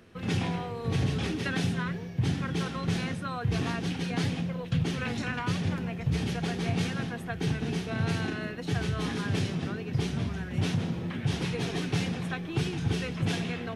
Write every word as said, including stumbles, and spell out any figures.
Interessant per tot el que és el llegat que hi ha i per la cultura en general, però en aquesta època de pandèmia doncs, ha estat una mica deixada de la mà de Déu, no? Diguéssim d'alguna manera. I que contents d'estar aquí i contents d'estar en aquest nou